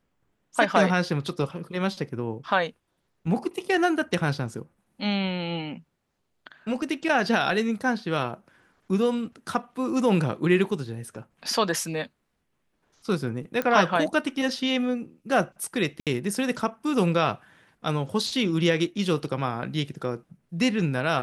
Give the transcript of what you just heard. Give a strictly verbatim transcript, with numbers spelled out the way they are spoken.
さっきのはいはい。話でもちょっと触れましたけど、はい。目的は何だって話なんですよ。うーん。目的は、じゃああれに関しては、うどん、カップうどんが売れることじゃないですか。そうですね。そうですよね。だから効はいはい。果的な シーエム が作れて、で、それでカップうどんが、あの、欲しい売上以上とか、まあ、利益とか出るんなら、